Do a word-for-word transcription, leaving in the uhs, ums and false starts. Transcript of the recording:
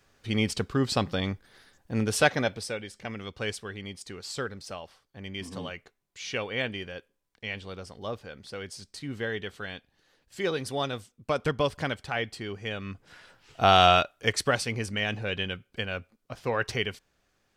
he needs to prove something. And in the second episode, he's coming to a place where he needs to assert himself, and he needs mm-hmm. to like show Andy that Angela doesn't love him. So it's two very different feelings. One of, but they're both kind of tied to him uh, expressing his manhood in a in a authoritative